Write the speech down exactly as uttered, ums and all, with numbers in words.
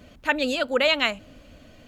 ทำอย่างนี้กับกูได้ยังไง